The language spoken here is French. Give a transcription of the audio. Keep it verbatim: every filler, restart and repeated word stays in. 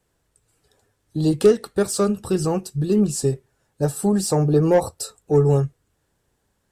Les quelques personnes présentes blêmissaient, la foule semblait morte au loin.